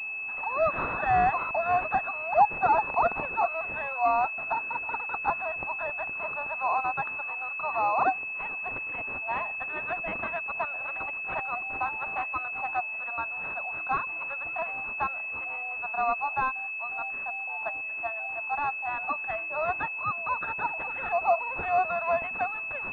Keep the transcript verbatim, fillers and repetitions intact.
Kurczę, ona tak mocno aż oczy zamierzyła. A to jest w ogóle bezpieczne, żeby ona tak sobie nurkowała? Jest bezpieczne. Natomiast ważne jest to, że potem zrobić taki przegląd, tak? Zwłaszcza jak mamy psiaka, który ma dłuższe uszka. I żeby tam się nie, nie zabrała woda, można przepłukać specjalnym preparatem. Okej, okay. No ale tak głęboko to w tym przyszło, bo użyła normalnie cały tydzień.